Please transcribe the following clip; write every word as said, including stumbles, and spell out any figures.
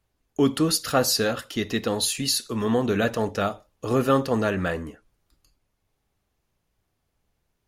Otto Strasser, qui était en Suisse au moment de l'attentat, revint en Allemagne.